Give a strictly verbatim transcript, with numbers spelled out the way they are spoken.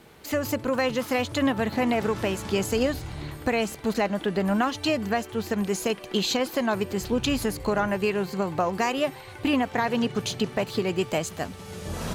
Брюксел се провежда среща на върха на Европейския съюз. През последното денонощие двеста осемдесет и шест са новите случаи с коронавирус в България при направени почти пет хиляди теста.